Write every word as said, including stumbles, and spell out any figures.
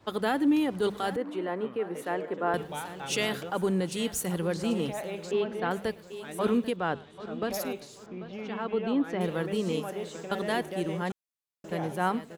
Baghdad में अब्दुल कादिर जिलानी के विसाल के बाद शेख अबू नजीब सहरवर्दी ने एक साल तक और उनके बाद बरसों शहाबुद्दीन सहरवर्दी ने बगदाद की रूहानी का निज़ाम